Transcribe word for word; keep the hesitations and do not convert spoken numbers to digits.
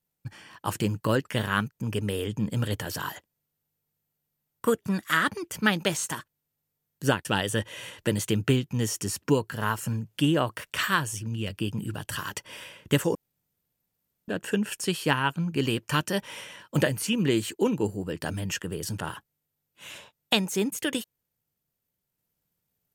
auf den goldgerahmten Gemälden im Rittersaal. »Guten Abend, mein Bester«, sagt Weise, wenn es dem Bildnis des Burggrafen Georg Kasimir gegenübertrat, der vor hundertfünfzig Jahren gelebt hatte und ein ziemlich ungehobelter Mensch gewesen war. »Entsinnst du dich